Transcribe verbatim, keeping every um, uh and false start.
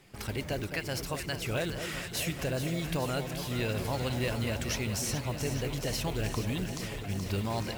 L'état de catastrophe naturelle suite à la mini-tornade qui, euh, vendredi dernier, a touché une cinquantaine d'habitations de la commune. Une demande